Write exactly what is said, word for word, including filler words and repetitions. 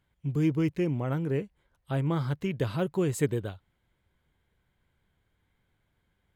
ᱵᱟᱹᱭ ᱵᱟᱹᱭᱛᱮ ᱢᱟᱲᱟᱝ ᱨᱮ ᱟᱭᱢᱟ ᱦᱟᱹᱛᱤ ᱰᱟᱦᱟᱨ ᱠᱚ ᱮᱥᱮᱫ ᱮᱫᱟ ᱾